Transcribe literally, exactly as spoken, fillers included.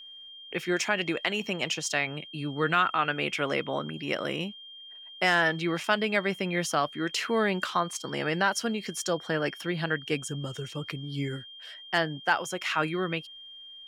if you were trying to do anything interesting, you were not on a major label immediately. And you were funding everything yourself. You were touring constantly. I mean, that's when you could still play like three hundred gigs a motherfucking year. And that was like how you were making